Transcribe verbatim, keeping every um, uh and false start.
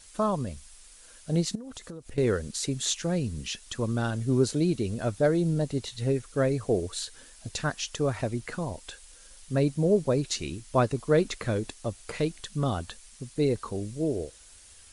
farming, and his nautical appearance seemed strange to a man who was leading a very meditative grey horse attached to a heavy cart, made more weighty by the great coat of caked mud the vehicle wore.